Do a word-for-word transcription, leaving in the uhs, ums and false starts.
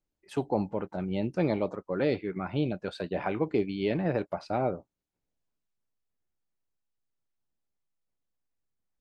su comportamiento en el otro colegio, imagínate, o sea, ya es algo que viene desde el pasado.